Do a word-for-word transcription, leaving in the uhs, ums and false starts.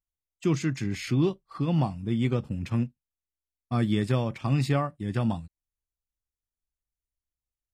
就是指蛇和蟒的一个统称啊，也叫长仙儿，也叫蟒。